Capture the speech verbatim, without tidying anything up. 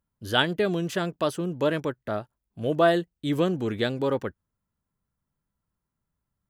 जाणट्या मनशांक पासून बरें पडटा, मोबायल इव्हन भुरग्यांक बरो पडटा.